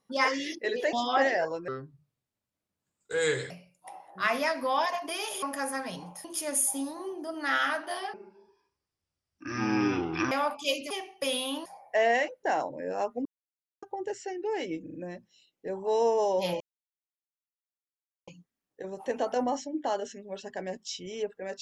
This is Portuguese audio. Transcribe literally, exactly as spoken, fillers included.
E aí, ele tem que ter ela, né? É. Aí agora deu um casamento. Gente, assim, do nada. Hum. É ok, de repente. É, então, alguma coisa tá acontecendo aí, né? Eu vou. É. Eu vou tentar dar uma assuntada, assim, conversar com a minha tia, porque a minha